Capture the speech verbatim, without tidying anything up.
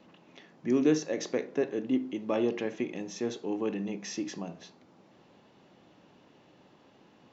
builders expected A dip in buyer traffic and sales over the next six months